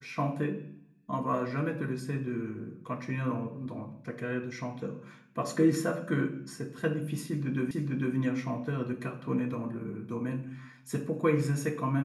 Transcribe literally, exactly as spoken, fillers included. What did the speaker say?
chanter, on va jamais te laisser de continuer dans dans ta carrière de chanteur. Parce qu'ils savent que c'est très difficile de devi de devenir chanteur et de cartonner dans le domaine. C'est pourquoi ils essaient quand même